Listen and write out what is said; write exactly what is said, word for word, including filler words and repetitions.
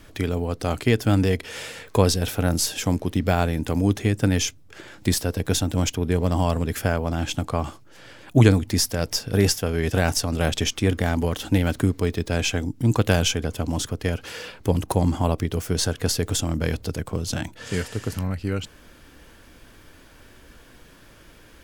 Attila volt a két vendég, Kalzer Ferenc, Somkuti Bálint a múlt héten, és tiszteltek köszöntöm a stúdióban a harmadik felvonásnak a ugyanúgy tisztelt résztvevőit, Rácz Andrást és Tir Gábort, német külpolitikátárság munkatársa, illetve a moszkvatér pont com alapító főszerkesztő. Köszönöm, hogy bejöttetek hozzánk. Sziasztok, köszönöm a meghívást.